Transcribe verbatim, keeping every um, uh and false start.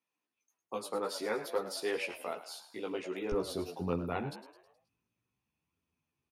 Els venecians van ser aixafats i la majoria dels seus comandants